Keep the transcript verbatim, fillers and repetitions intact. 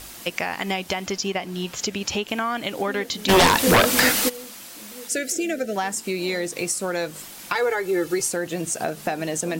like a, an identity that needs to be taken on in order to do that work. So we've seen over the last few years a sort of, I would argue, a resurgence of feminism and